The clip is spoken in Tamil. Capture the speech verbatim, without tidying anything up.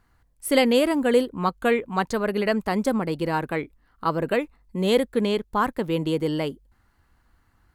சில நேரங்களில் மக்கள் மற்றவர்களிடம் தஞ்சமடைகிறார்கள், அவர்கள் நேருக்கு நேர் பார்க்க வேண்டியதில்லை.